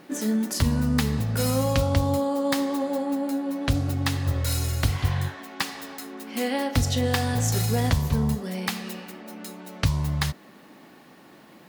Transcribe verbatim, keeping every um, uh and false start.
Heaven's just a breath away.